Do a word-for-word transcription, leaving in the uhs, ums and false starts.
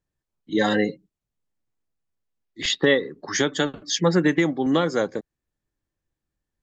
Yani işte kuşak çatışması dediğim bunlar zaten.